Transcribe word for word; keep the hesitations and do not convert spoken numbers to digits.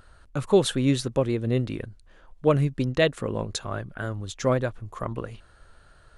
Of course, we used the body of an Indian, one who'd been dead for a long time and was dried up and crumbly.